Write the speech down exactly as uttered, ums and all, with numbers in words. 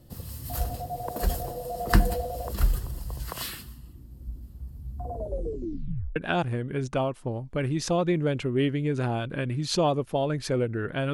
At him is doubtful, but he saw the inventor waving his hand and he saw the falling cylinder and